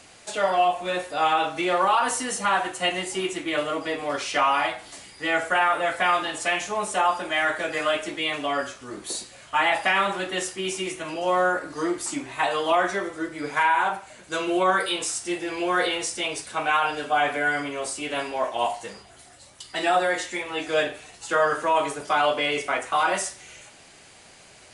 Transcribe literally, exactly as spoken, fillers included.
Start off with, uh, the Oronoses have a tendency to be a little bit more shy. They're found, they're found in Central and South America. They like to be in large groups. I have found with this species, the more groups you have, the larger of a group you have, the more, inst the more instincts come out in the vivarium, and you'll see them more often. Another extremely good starter frog is the Phyllobates vittatus.